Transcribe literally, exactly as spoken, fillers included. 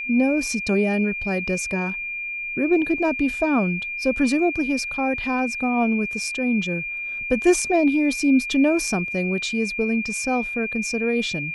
"No, citoyen," replied Desgas. "Reuben could not be found, so presumably his cart has gone with the stranger. But this man here seems to know something which he is willing to sell for a consideration.